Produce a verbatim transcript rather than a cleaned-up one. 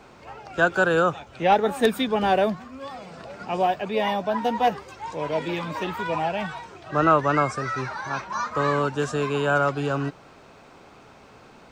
क्या कर रहे हो यार? बस सेल्फी बना रहा हूँ। अब अभी आए हैं बंधन पर और अभी हम सेल्फी बना रहे हैं। बनाओ बनाओ सेल्फी। तो जैसे कि यार अभी हम